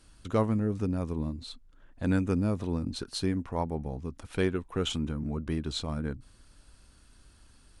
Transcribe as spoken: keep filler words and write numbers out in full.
governor of the Netherlands, and in the Netherlands it seemed probable that the fate of Christendom would be decided.